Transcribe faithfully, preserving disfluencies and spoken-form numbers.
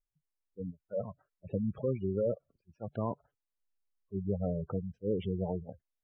C'est mon frère. Ma famille proche, déjà, c'est certain. Je veux dire, euh, comme ça, je les regrette.